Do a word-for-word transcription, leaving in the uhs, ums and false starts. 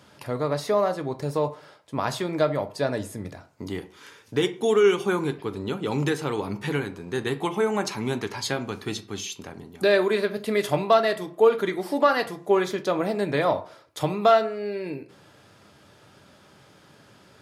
결과가 시원하지 못해서 좀 아쉬운 감이 없지 않아 있습니다. 예, 네 골을 허용했거든요. 영 대 사로 완패를 했는데 네 골 허용한 장면들 다시 한번 되짚어 주신다면요. 네, 우리 대표팀이 전반에 두 골 그리고 후반에 두 골 실점을 했는데요. 전반